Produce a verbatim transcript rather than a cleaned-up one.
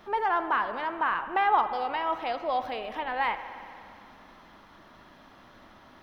ไม่จะลำบากหรือไม่ลำบากแม่บอกเตยว่าแม่โอเคก็คือโอเคแค่นั้นแหละ